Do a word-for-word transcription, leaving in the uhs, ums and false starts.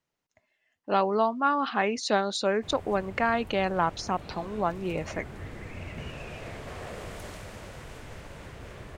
流浪貓喺上水竹運街嘅垃圾桶搵野食